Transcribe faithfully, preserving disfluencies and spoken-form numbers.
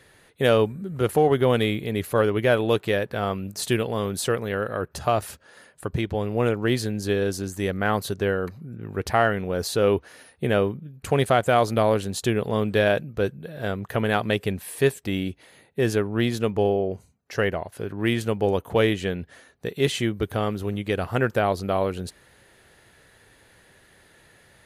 you know, before we go any any further, we got to look at um, student loans. Certainly are, are tough for people, and one of the reasons is is the amounts that they're retiring with. So, you know, twenty-five thousand dollars in student loan debt, but um, coming out making fifty is a reasonable trade-off, a reasonable equation. The issue becomes when you get one hundred thousand dollars in